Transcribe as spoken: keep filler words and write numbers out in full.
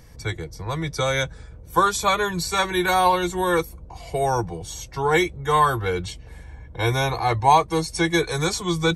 tickets. And let me tell you, first one hundred seventy dollars worth, horrible, straight garbage. And then I bought this ticket, and this was the